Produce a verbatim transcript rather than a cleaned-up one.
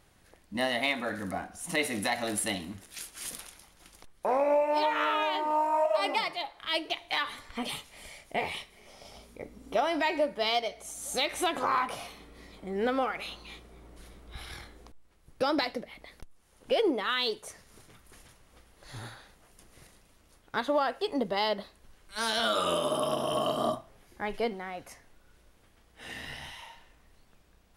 Now they're hamburger buns. Tastes exactly the same. Oh! Yeah, I got you. I got you. Okay. You're going back to bed at six o'clock in the morning. Going back to bed. Good night. Oshawott, get into bed. Oh. Alright, good night.